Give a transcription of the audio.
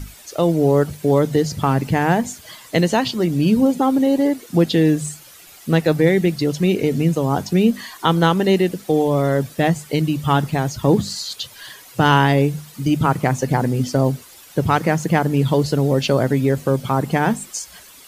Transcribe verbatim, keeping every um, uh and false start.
award for this podcast, and it's actually me who is nominated, which is like a very big deal to me. It means a lot to me. I'm nominated for Best Indie Podcast Host by the Podcast Academy. So the Podcast Academy hosts an award show every year for podcasts.